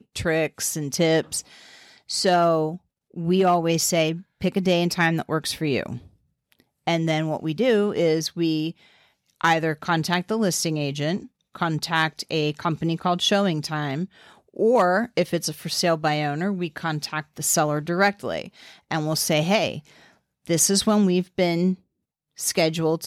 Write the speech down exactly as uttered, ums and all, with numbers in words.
tricks and tips. So we always say, pick a day and time that works for you. And then what we do is we either contact the listing agent, contact a company called Showing Time, or if it's a for sale by owner, we contact the seller directly and we'll say, hey, this is when we've been scheduled